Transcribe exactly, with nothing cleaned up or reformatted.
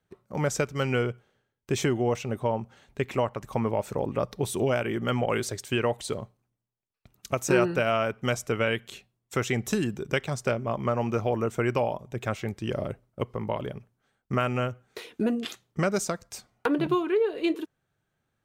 om jag sätter mig nu, det är tjugo år sedan det kom, det är klart att det kommer vara föråldrat. Och så är det ju med Mario sextiofyra också. Att säga mm. att det är ett mästerverk för sin tid, det kan stämma. Men om det håller för idag, det kanske inte gör, uppenbarligen. Men, men med det sagt. Ja, men det vore ju inte